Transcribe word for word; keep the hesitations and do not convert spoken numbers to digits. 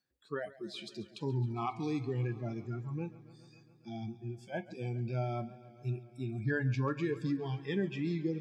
Correct. It's just a total monopoly granted by the government, um, in effect. And, uh, in, you know, here in Georgia, if you want energy, you go to